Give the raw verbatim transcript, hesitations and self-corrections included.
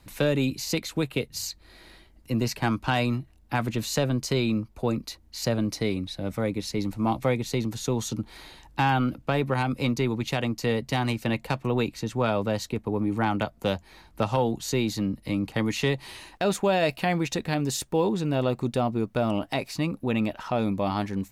thirty-six wickets in this campaign, average of seventeen point one seven. So a very good season for Mark, very good season for Sawson. And Babraham, indeed, we'll be chatting to Dan Heath in a couple of weeks as well, their skipper, when we round up the, the whole season in Cambridgeshire. Elsewhere, Cambridge took home the spoils in their local derby with Burnell and Exning, winning at home by one hundred